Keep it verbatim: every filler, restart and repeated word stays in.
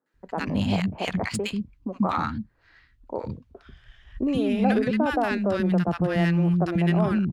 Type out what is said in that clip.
ota niin herkästi mukaan. Niin, no ylipäätään toimintatapojen muuttaminen on